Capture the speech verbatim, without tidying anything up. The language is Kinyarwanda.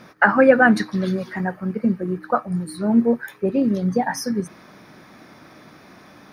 aho yabanje kumenyekana ku ndirimbo yitwa ‘Umuzungu’ yaririmbye asubiza